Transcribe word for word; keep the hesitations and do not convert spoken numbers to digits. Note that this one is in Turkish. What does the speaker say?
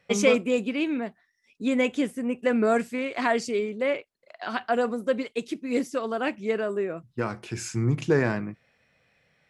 Şey diye gireyim mi? Yine kesinlikle Murphy her şeyiyle aramızda bir ekip üyesi olarak yer alıyor. Ya kesinlikle yani.